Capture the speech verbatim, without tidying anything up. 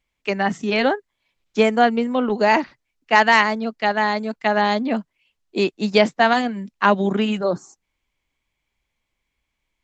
que nacieron yendo al mismo lugar cada año, cada año, cada año, y, y ya estaban aburridos.